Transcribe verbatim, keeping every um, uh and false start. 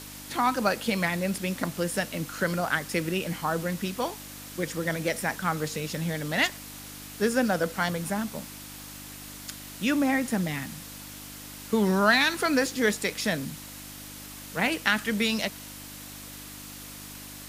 talk about Caymanians being complicit in criminal activity and harboring people, which we're going to get to that conversation here in a minute. This is another prime example. You married a man who ran from this jurisdiction, right? After being